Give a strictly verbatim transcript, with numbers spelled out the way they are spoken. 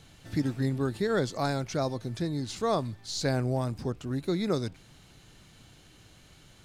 Peter Greenberg here as Eye on Travel continues from San Juan, Puerto Rico. You know the